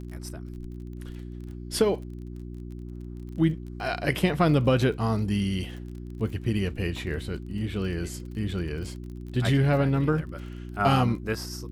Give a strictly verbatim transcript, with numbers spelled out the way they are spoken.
against them. So we, I can't find the budget on the Wikipedia page here, so it usually is. Usually is. Did I you have a number? Either, but, um, um, this